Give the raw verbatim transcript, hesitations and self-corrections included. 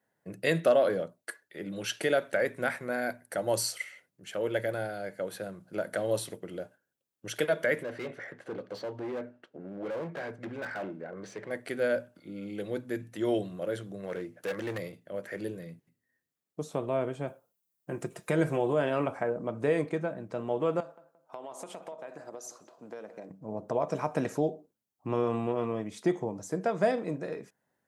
انت رأيك المشكلة بتاعتنا احنا كمصر، مش هقول لك انا كوسام، لا كمصر كلها، المشكلة بتاعتنا فين في حتة الاقتصاد ديت؟ ولو انت هتجيب لنا حل، يعني مسكناك كده لمدة يوم رئيس الجمهورية، هتعمل لنا ايه او هتحل لنا ايه؟ بص والله يا باشا، انت بتتكلم في موضوع. يعني اقول لك حاجه مبدئيا كده، انت الموضوع ده هو ما اثرش على الطبقه بتاعتنا احنا بس، خد خد بالك. يعني هو الطبقات اللي حتى اللي فوق هم هم- هم بيشتكوا، بس انت فاهم انت.